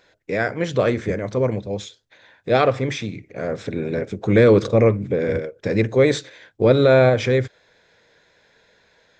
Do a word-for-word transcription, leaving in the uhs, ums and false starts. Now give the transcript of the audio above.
يعني مش ضعيف، يعني يعتبر متوسط، يعرف يمشي آه، في ال... في الكلية ويتخرج ب- بتقدير كويس، ولا شايف